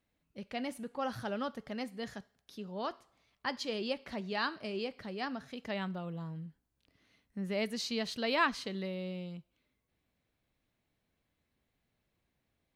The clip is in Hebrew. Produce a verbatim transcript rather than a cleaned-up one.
אכנס בכל החלונות, אכנס דרך הקירות, עד שאהיה קיים, אהיה קיים הכי קיים בעולם. זה איזושהי אשליה של...